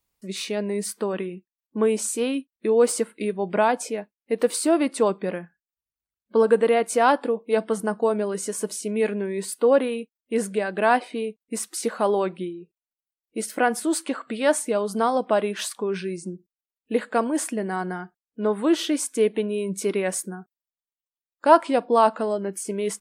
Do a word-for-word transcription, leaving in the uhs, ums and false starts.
священной истории. Моисей, Иосиф и его братья – это все ведь оперы. Благодаря театру я познакомилась и со всемирной историей, и с географией, и с психологией. Из французских пьес я узнала парижскую жизнь. Легкомысленна она, но в высшей степени интересна. Как я плакала над семейством